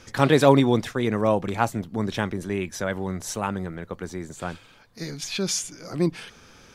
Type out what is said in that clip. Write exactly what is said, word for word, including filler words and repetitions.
Conte's only won three in a row, but he hasn't won the Champions League, so everyone's slamming him in a couple of seasons' time. It was just, I mean,